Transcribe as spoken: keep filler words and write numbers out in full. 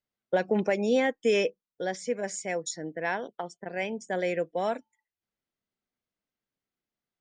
La companyia té la seva seu central als terrenys de l'aeroport.